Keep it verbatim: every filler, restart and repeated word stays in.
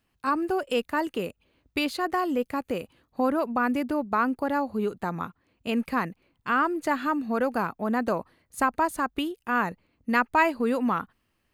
ᱟᱢ ᱫᱚ ᱮᱠᱟᱞᱜᱮ ᱯᱮᱥᱟᱫᱟᱨ ᱞᱮᱠᱟᱛᱮ ᱦᱚᱨᱚᱜ ᱵᱟᱸᱫᱮ ᱫᱚ ᱵᱟᱝ ᱠᱚᱨᱟᱣ ᱦᱳᱭᱳᱜ ᱛᱟᱢᱟ, ᱮᱱᱠᱷᱟᱱ ᱟᱢ ᱡᱟᱦᱟᱸᱢ ᱦᱚᱨᱚᱜᱟ ᱚᱱᱟ ᱫᱚ ᱥᱟᱯᱷᱟᱼᱥᱟᱯᱷᱤ ᱟᱨ ᱱᱟᱯᱟᱭ ᱦᱳᱭᱳᱜ ᱢᱟ ᱾